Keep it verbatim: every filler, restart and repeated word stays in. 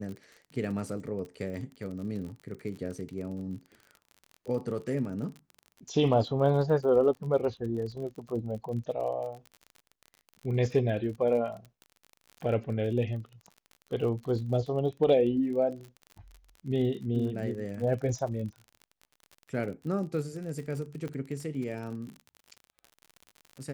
quiera más al robot que a, que a uno mismo. Creo que ya sería un otro tema, ¿no? Sí, más o menos eso era lo que me refería, sino que pues no encontraba un escenario para, para poner el ejemplo. Pero pues más o menos por ahí iba el- mi, mi, La mi idea. línea de pensamiento. Claro. No, entonces en ese caso, pues yo creo que sería, mm, o sea,